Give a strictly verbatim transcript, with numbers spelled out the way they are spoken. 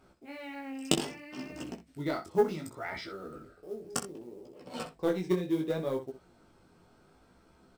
We got Podium Crasher. Clarky's going to do a demo for